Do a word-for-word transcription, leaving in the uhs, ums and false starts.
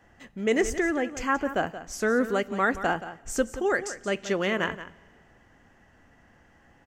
Minister like Tabitha, serve like Martha, support like Joanna.